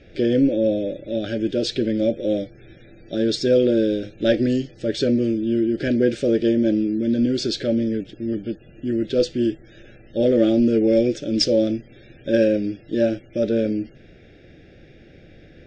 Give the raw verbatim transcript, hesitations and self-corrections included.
game, or, or have you just given up, or are you still uh, like me, for example, you, you can't wait for the game, and when the news is coming, you, you, would, be, you would just be all around the world and so on. Um, yeah, but um,